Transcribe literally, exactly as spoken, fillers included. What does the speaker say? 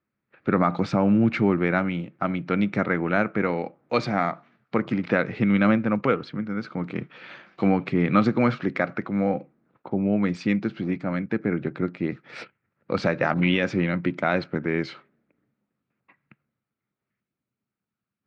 pero me ha costado mucho volver a mi, a mi tónica regular, pero, o sea, porque literal, genuinamente no puedo, ¿sí me entiendes? Como que, como que, no sé cómo explicarte cómo, cómo me siento específicamente, pero yo creo que, o sea, ya mi vida se vino en picada después de eso.